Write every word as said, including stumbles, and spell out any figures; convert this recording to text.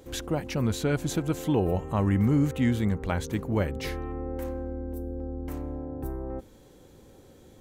scratch on the surface of the floor are removed using a plastic wedge.